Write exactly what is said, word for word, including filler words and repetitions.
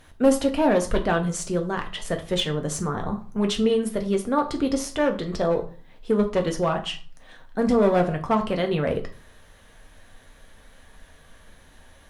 Mister Karras put down his steel latch, said Fisher with a smile, which means that he is not to be disturbed until... He looked at his watch. Until eleven o'clock at any rate.